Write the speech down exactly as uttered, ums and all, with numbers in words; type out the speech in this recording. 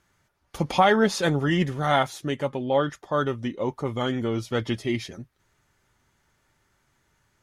Papyrus and reed rafts make up a large part of the Okavango's vegetation.